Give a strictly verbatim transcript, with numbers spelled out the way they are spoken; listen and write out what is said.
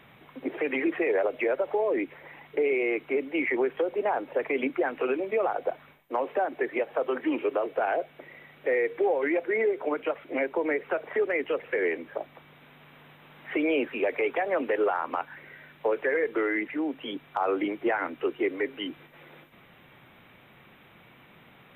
il tredici sera l'ha girata fuori, e che dice questa ordinanza che l'impianto dell'Inviolata, nonostante sia stato chiuso dal T A R, eh, può riaprire come, come stazione di trasferenza. Significa che i camion dell'Ama porterebbero i rifiuti all'impianto T M B